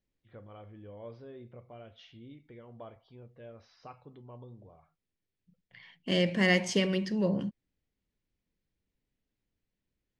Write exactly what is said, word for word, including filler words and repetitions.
Dica maravilhosa, ir para Paraty, pegar um barquinho até Saco do Mamanguá. É, Paraty é muito bom.